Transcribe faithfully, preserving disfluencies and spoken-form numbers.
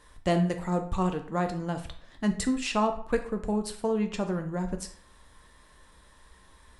Then the crowd parted right and left, and two sharp, quick reports followed each other in rapids.